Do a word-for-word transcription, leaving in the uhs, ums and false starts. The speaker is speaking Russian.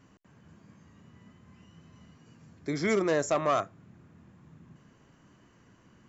ты жирная сама